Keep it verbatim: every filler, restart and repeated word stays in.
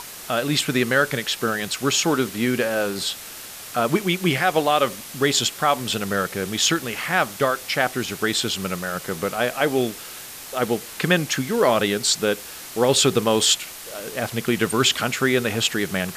uh, at least with the American experience, we're sort of viewed as, uh, we, we, we have a lot of racist problems in America, and we certainly have dark chapters of racism in America, but I, I will I will commend to your audience that we're also the most uh, ethnically diverse country in the history of mankind.